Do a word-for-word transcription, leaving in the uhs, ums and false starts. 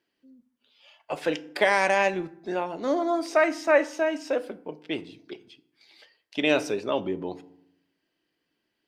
Aí eu falei: "Caralho", ela: "Não, não, sai, sai, sai, sai", eu falei: "Pô, perdi, perdi". Crianças, não bebam.